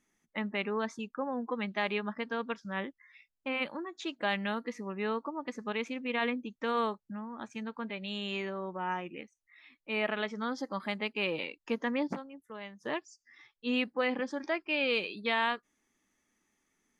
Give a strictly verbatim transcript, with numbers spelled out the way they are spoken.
en Perú, así como un comentario, más que todo personal, eh, una chica, ¿no? Que se volvió como que se podría decir viral en TikTok, ¿no? Haciendo contenido, bailes, eh, relacionándose con gente que, que también son influencers. Y pues resulta que ya